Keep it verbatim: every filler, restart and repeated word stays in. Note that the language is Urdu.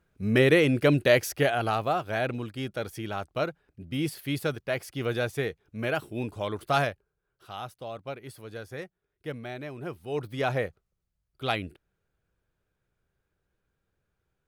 میرے انکم ٹیکس کے علاوہ غیر ملکی ترسیلات پر بیس فیصد ٹیکس کی وجہ سے میرا خون کھول اٹھتا ہے، خاص طور پر اس وجہ سے کہ میں نے انہیں ووٹ دیا ہے۔ (کلائنٹ)